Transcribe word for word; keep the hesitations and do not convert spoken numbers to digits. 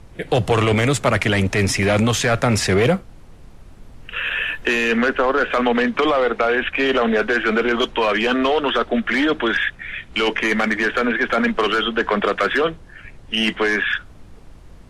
¿O por lo menos para que la intensidad no sea tan severa? Eh, hasta el momento la verdad es que la unidad de gestión de riesgo todavía no nos ha cumplido, pues lo que manifiestan es que están en procesos de contratación y pues